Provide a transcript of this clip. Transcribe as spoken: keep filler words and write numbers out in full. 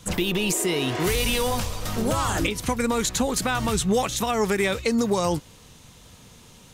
B B C Radio one. It's probably the most talked about, most watched viral video in the world.